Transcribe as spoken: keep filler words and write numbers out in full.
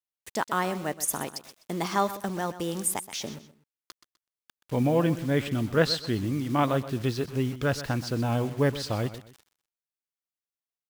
I M website in the Health and Wellbeing section. For more information on breast screening, you might like to visit the Breast Cancer Now website